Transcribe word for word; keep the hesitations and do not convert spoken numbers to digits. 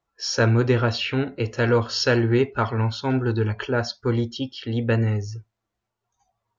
Sa modération est alors saluée par l'ensemble de la classe politique libanaise.